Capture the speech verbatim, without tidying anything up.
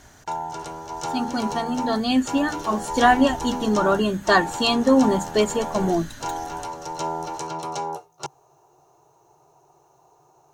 Se encuentra en Indonesia, Australia y Timor Oriental, siendo una especie común.